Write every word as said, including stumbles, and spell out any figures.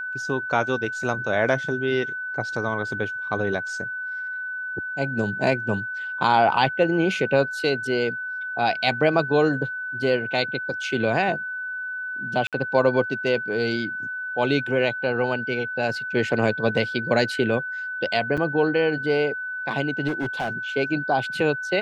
কিছু কাজও দেখছিলাম, তো অ্যাডা শেলবির কাজটা তো আমার কাছে বেশ ভালোই লাগছে। একদম একদম। আর আরেকটা জিনিস সেটা হচ্ছে যে আহ, অ্যাব্রামা গোল্ড যে ক্যারেক্টারটা ছিল, হ্যাঁ, যার সাথে পরবর্তীতে এই পলিগ্রের একটা রোমান্টিক একটা সিচুয়েশন হয়তো বা দেখি গড়াই ছিল। তো অ্যাব্রামা গোল্ডের যে কাহিনীতে যে উত্থান, সে কিন্তু আসছে হচ্ছে